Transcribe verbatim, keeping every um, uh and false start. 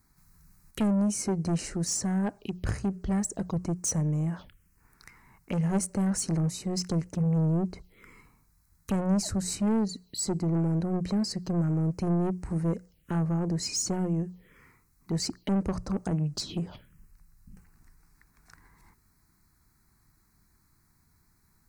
Annie se déchaussa et prit place à côté de sa mère. Elles restèrent silencieuses quelques minutes, qu'Annie, soucieuse, se demandant bien ce que maman Ténée pouvait avoir d'aussi sérieux, d'aussi important à lui dire.